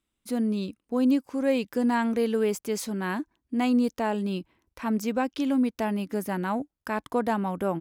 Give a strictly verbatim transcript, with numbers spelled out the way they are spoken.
जन्नि बयनिखुरै गोनां रेलवे स्टेशना नाइनीतालनि थामजिबा किल'मिटारनि गोजानाव काठगदामाव दं।